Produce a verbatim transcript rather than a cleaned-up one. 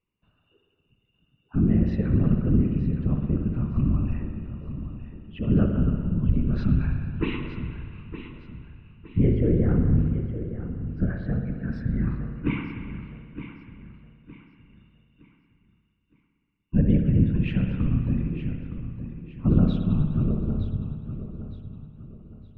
हमें इसे अमल करने की तौफीक अता फरमाए जो अल्लाह ताला को पसंद है। ये जो याम ये जो याम जरा की तस्वीर नबी करीम से इरशाद फरमाते हैं, अल्लाह सुब्हानहू व तआला